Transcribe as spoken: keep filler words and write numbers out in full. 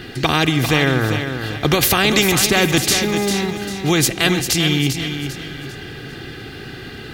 body there, but finding instead the tomb was empty